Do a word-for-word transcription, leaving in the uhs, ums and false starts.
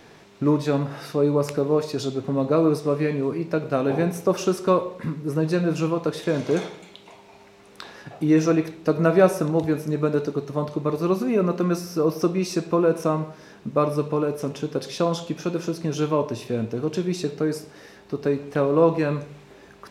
ludziom w swojej łaskawości, żeby pomagały w zbawieniu i tak dalej. Więc to wszystko znajdziemy w żywotach świętych. I jeżeli, tak nawiasem mówiąc, nie będę tego wątku bardzo rozwijał, natomiast osobiście polecam, bardzo polecam czytać książki, przede wszystkim żywoty świętych. Oczywiście to jest tutaj teologiem,